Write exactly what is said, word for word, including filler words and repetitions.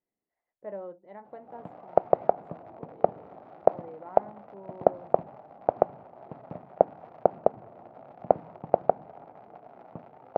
Pero eran cuentas como de, de bancos.